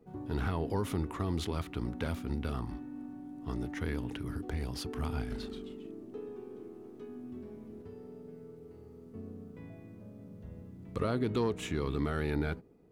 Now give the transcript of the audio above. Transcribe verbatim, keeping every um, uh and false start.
and how Orphan crumbs left him deaf and dumb on the trail to her pale surprise. Braggadocio, the marionette,